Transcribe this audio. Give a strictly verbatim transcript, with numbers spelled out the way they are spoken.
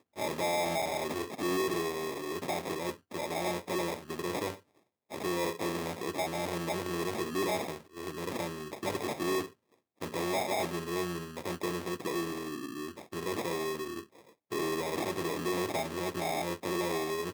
أربعة دكتور ويسع طلبات أربعة طلبة في المدرسة. حتى كنا نقطع معاهم معانا في المدرسة بالليل عشان المدرسة مش كتير، فنطلع واحد منهم من مكان تاني فيطلعوا المدرسة وعلى خاطر يقول لهم نطلع مع الطلبة